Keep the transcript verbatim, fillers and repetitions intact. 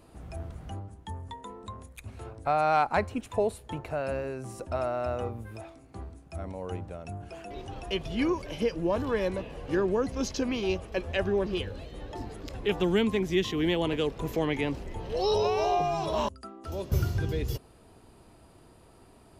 Uh, I teach Pulse because of, I'm already done. If you hit one rim, you're worthless to me and everyone here. If the rim thing's the issue, we may want to go perform again. Oh! Welcome to the base.